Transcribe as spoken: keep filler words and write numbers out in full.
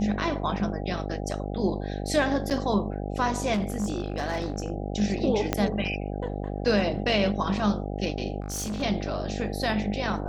是爱皇上的这样的角度，虽然他最后发现自己原来已经就是一直在被对被皇上给欺骗着，是虽然是这样的，